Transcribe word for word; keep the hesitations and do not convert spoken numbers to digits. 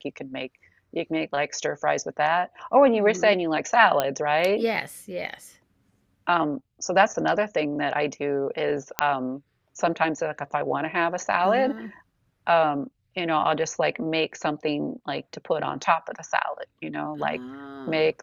you could make, you can make like stir fries with that. Oh, and you were saying you like salads, right? Yes, yes. Um, so that's another thing that I do is um, sometimes like if I want to have a salad, uh-huh. um, you know, I'll just like make something like to put on top of the salad, you know, like oh. make